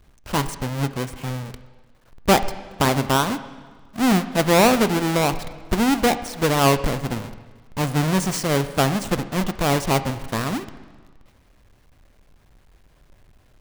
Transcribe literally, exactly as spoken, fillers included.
clasping Nicholas' hand. "But, by the by, you have already lost three bets with our president, as the necessary funds for the enterprise have been found."